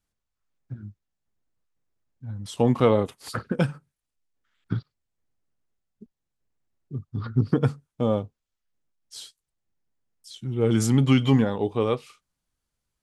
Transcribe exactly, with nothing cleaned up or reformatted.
Yani son karar. Ha. Sürrealizmi duydum yani o kadar.